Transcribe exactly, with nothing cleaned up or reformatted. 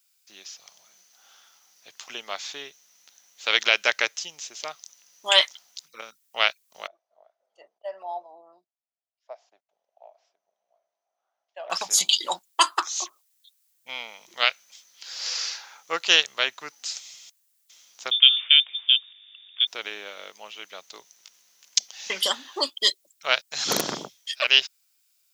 Ça, ouais. Et poulet mafé, c'est avec la dacatine, c'est ça? Ouais. Euh, ouais, ouais. C'est tellement bon. Ça, c'est bon. Oh, c'est bon. Ouais. C'est client. mmh, ouais. Ok, bah écoute. Ça, je vais aller euh, manger bientôt. C'est bien. Ok. Ouais. Allez.